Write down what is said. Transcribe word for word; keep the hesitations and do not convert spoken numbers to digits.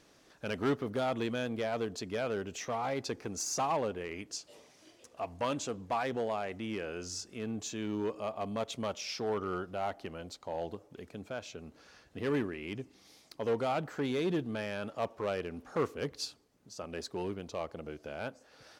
And a group of godly men gathered together to try to consolidate a bunch of Bible ideas into a, a much, much shorter document called a confession. And here we read, although God created man upright and perfect, Sunday school we've been talking about that,